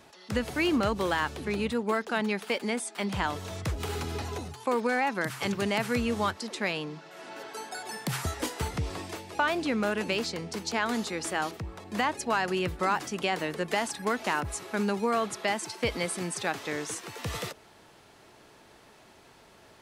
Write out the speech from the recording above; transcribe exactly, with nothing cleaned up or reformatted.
the free mobile app for you to work on your fitness and health for wherever and whenever you want to train. Find your motivation to challenge yourself. That's why we have brought together the best workouts from the world's best fitness instructors.